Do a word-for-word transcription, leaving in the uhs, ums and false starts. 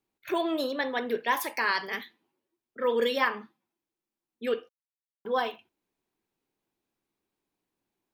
พรุ่งนี้มันวันหยุดราชการนะรู้หรือยังหยุดด้วย